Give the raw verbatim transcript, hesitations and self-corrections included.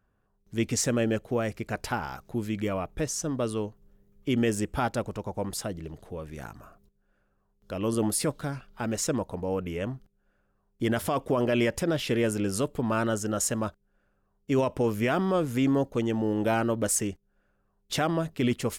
vikisema imekuwa ikikataa kuvigawa pesa ambazo imezipata kutoka kwa msajili mkuu wa vyama. Kalonzo Musyoka amesema kwamba O D M inafaa kuangalia tena sheria zilizopo, maana zinasema iwapo vyama vimo kwenye muungano, basi chama kilicho